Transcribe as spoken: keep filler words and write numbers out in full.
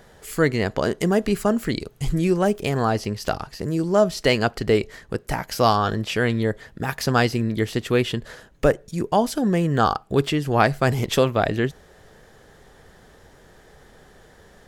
For example, it might be fun for you, and you like analyzing stocks, and you love staying up to date with tax law and ensuring you're maximizing your situation, but you also may not, which is why financial advisors